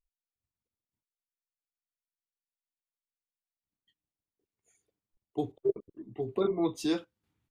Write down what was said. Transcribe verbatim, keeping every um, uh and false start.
Pour, pour pas te mentir,